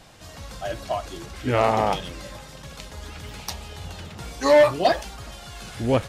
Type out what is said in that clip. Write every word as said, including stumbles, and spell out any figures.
I have caught you. Yeah. What? What?